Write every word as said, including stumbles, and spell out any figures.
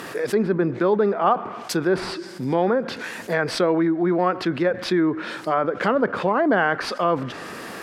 things have been building up to this moment, and so we, we want to get to uh, the, kind of the climax of